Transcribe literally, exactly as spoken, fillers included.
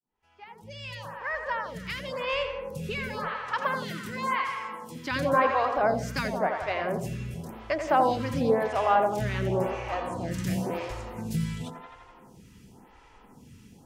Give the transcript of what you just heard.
Jesse! Urso! Emily! Kira! Come on, direct! John and I both are Star Trek fans, and so over the years, a lot of our animals had Star Trek names.